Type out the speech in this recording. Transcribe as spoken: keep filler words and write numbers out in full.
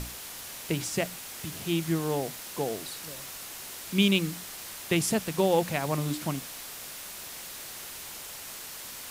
they set behavioral goals. Yeah. Meaning they set the goal, okay, I want to lose twenty